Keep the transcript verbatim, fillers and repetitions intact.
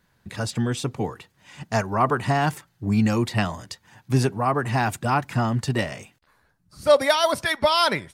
Customer support. At Robert Half, we know talent. Visit robert half dot com today. So the Iowa State Bonnies